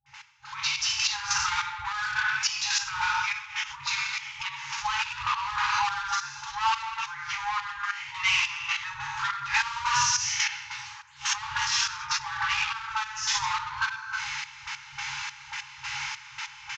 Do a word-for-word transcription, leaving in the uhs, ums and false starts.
Would you teach us about the Word? Teach us about you? Would you inflame our hearts with love for your name? That would propel us from this room to our neighborhoods, to our